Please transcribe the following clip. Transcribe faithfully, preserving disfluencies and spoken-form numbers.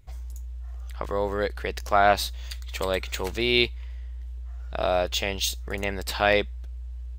hover over it, create the class, control A, control V, uh, change, rename the type,